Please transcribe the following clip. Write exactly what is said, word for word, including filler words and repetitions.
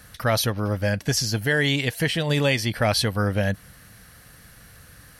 crossover event. This is a very efficiently lazy crossover event.